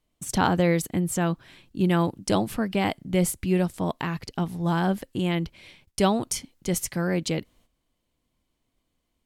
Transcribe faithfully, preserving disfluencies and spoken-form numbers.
to others. And so, you know, don't forget this beautiful act of love and don't discourage it.